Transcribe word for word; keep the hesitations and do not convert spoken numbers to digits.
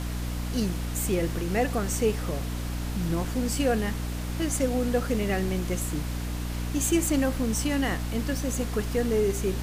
Y si el primer consejo no funciona, el segundo generalmente sí. Y si ese no funciona, entonces es cuestión de decir,